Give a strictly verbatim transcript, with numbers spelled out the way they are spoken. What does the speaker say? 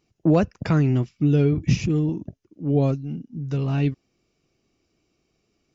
What kind of law should warn the library?